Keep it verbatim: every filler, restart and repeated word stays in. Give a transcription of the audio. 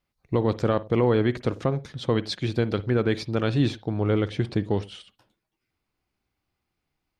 Logoteraapia looja Viktor Frankl soovitas küsida endalt, mida teeksin täna siis, kui mul ei oleks ühtegi kohustust.